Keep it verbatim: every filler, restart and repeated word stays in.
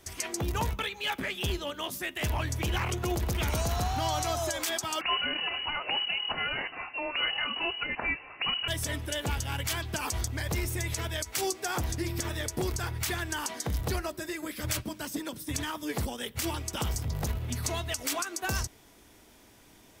Que mi nombre y mi apellido no se te va a olvidar nunca. No, no se me va a olvidar. Entre la garganta me dice hija de puta, hija de puta, llana. Yo no te digo hija de puta, sino obstinado, hijo de cuantas. Hijo de Wanda.